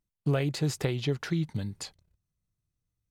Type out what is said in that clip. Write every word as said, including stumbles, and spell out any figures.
Later stage of treatment.